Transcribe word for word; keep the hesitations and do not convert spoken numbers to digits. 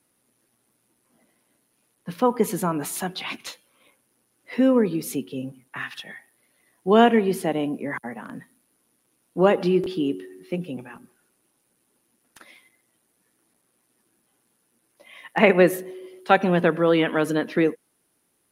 The focus is on the subject. Who are you seeking after? What are you setting your heart on? What do you keep thinking about? I was talking with our brilliant resident three